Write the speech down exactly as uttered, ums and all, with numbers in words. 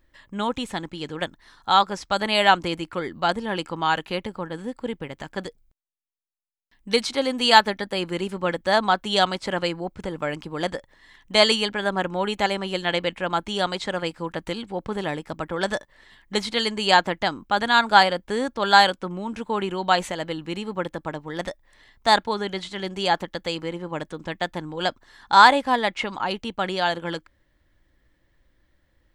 Notice அனுப்பியதுடன் August பதினேழாம் தேதிக்குள் பதில் அளிக்குமாறு கேட்டுக் கொண்டது குறிப்பிடத்தக்கது. டிஜிட்டல் இந்தியா திட்டத்தை விரிவுபடுத்த மத்திய அமைச்சரவை ஒப்புதல் வழங்கியுள்ளது. டெல்லியில் பிரதமர் மோடி தலைமையில் நடைபெற்ற மத்திய அமைச்சரவைக் கூட்டத்தில் ஒப்புதல் அளிக்கப்பட்டுள்ளது. டிஜிட்டல் இந்தியா திட்டம் பதினான்காயிரத்து தொள்ளாயிரத்து மூன்று கோடி ரூபாய் செலவில் விரிவுபடுத்தப்பட உள்ளது. தற்போது டிஜிட்டல் இந்தியா திட்டத்தை விரிவுபடுத்தும் திட்டத்தின் மூலம் ஆறேகால் லட்சம் ஐடி பணியாளர்களுக்கு